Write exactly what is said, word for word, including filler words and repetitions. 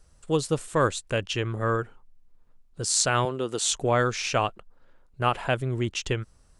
was the first that Jim heard, the sound of the squire's shot not having reached him.